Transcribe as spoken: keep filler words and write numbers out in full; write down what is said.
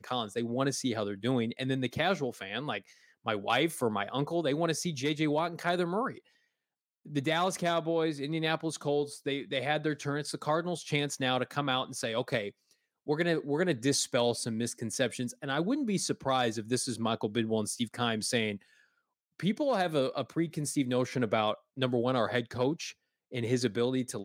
Collins. They want to see how they're doing. And then the casual fan, like my wife or my uncle, they want to see J J Watt and Kyler Murray. The Dallas Cowboys, Indianapolis Colts, they they had their turn. It's the Cardinals' chance now to come out and say, okay, we're gonna we're gonna dispel some misconceptions. And I wouldn't be surprised if this is Michael Bidwell and Steve Keim saying people have a, a preconceived notion about, number one, our head coach and his ability to